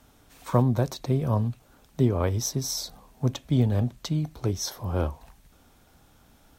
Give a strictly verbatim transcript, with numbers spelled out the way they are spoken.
From that day on, the oasis would be an empty place for her.